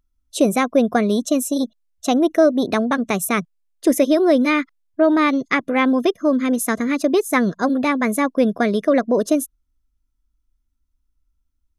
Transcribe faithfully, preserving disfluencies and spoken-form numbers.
chuyển giao quyền quản lý Chelsea, tránh nguy cơ bị đóng băng tài sản. Chủ sở hữu người Nga Roman Abramovich hôm hai mươi sáu tháng hai cho biết rằng ông đang bàn giao quyền quản lý câu lạc bộ Chelsea